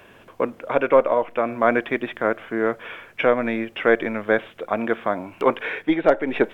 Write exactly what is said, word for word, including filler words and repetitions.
und hatte dort auch dann meine Tätigkeit für Germany Trade Invest angefangen. Und wie gesagt, bin ich jetzt